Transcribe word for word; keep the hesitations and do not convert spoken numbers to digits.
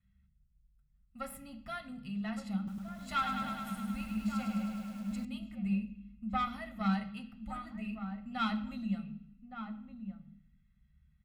ਵਸਨੀਕਾਂ ਨੂੰ ਇਹ ਲਾਸ਼ਾਂ ਸ਼ਾਨਦਾਰ ਸੂਬੇ ਦੇ ਸ਼ਹਿਰ ਜਨੀਕ ਦੇ ਬਾਹਰਵਾਰ ਇੱਕ ਪੁਲ ਦੇ ਨਾਲ ਮਿਲੀਆਂ ਨਾਲ ਮਿਲੀਆਂ